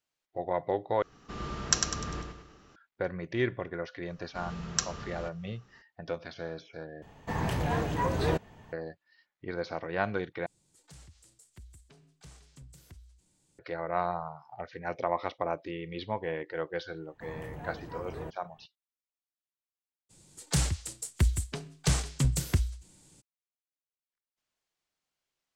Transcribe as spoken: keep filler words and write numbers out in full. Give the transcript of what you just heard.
poco a poco permitir, porque los clientes han confiado en mí, entonces es eh, eh, ir desarrollando, ir creando, que ahora al final trabajas para ti mismo, que creo que es en lo que casi todos luchamos.